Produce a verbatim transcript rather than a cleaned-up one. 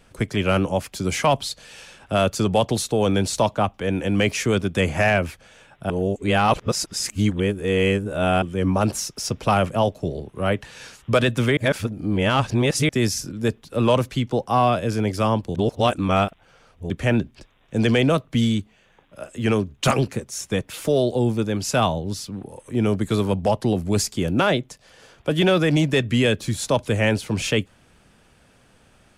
quickly run off to the shops, uh, to the bottle store, and then stock up and, and make sure that they have uh, yeah, with uh, their month's supply of alcohol, right? But at the very yeah, is that a lot of people are, as an example, dependent, and they may not be, uh, you know, drunkards that fall over themselves, you know, because of a bottle of whiskey a night, but you know they need that beer to stop their hands from shaking.